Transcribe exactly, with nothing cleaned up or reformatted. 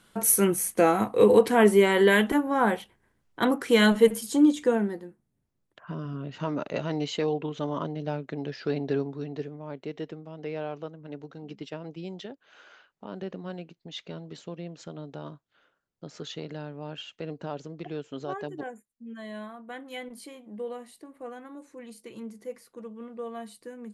Watson's'ta o, o tarz yerlerde var. Ama kıyafet için hiç görmedim. Ha, hem, e, hani şey olduğu zaman anneler günde şu indirim bu indirim var diye dedim ben de yararlanayım. Hani bugün gideceğim deyince ben dedim hani gitmişken bir sorayım sana da nasıl şeyler var. Benim tarzım biliyorsun zaten Vardır bu. aslında ya. Ben yani şey dolaştım falan ama full işte Inditex grubunu dolaştığım